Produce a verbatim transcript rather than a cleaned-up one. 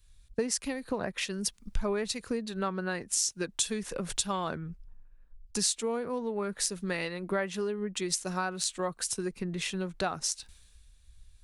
These chemical actions poetically denominates the tooth of time. Destroy all the works of man and gradually reduce the hardest rocks to the condition of dust.